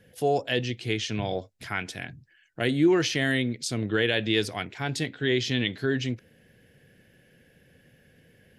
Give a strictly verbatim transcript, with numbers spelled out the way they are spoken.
full educational content, right? You are sharing some great ideas on content creation, encouraging